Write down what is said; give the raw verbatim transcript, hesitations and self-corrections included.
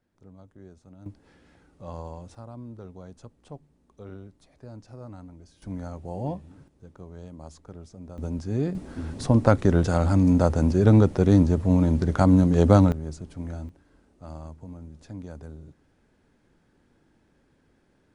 막기 위해서는 어, 사람들과의 접촉을 최대한 차단하는 것이 중요하고 음. 이제 그 외에 마스크를 쓴다든지 음. 손 닦기를 잘 한다든지 이런 것들이 이제 부모님들이 감염 예방을 위해서 중요한 어, 부모님이 챙겨야 될